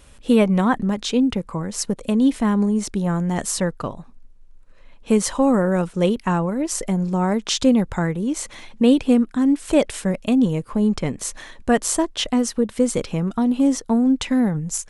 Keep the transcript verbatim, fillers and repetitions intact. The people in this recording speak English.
He had not much intercourse with any families beyond that circle. His horror of late hours and large dinner parties made him unfit for any acquaintance but such as would visit him on his own terms,